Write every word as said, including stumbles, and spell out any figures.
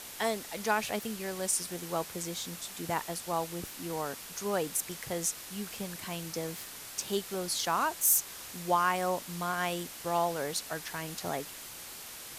And Josh, I think your list is really well positioned to do that as well with your droids, because you can kind of take those shots while my brawlers are trying to like